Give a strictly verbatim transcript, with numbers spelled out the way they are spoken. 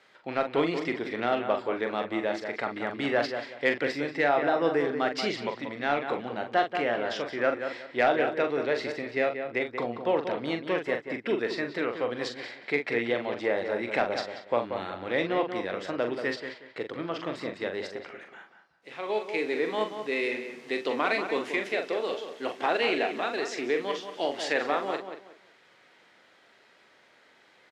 Un acto institucional bajo el lema Vidas que cambian vidas. El presidente ha hablado del machismo criminal como un ataque a la sociedad y ha alertado de la existencia de comportamientos y actitudes entre los jóvenes que creíamos ya erradicadas. Juanma Moreno pide a los andaluces que tomemos conciencia de este problema. Es algo que debemos de, de tomar en conciencia todos, los padres y las madres, si vemos, observamos.